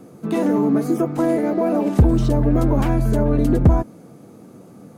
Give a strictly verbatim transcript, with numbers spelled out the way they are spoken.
Quiero un besito, pega, bola, un push, un mango, hasa, un lindo